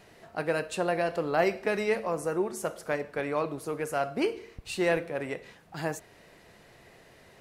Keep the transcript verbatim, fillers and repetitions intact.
अगर अच्छा लगा तो लाइक करिए और ज़रूर सब्सक्राइब करिए और दूसरों के साथ भी शेयर करिए।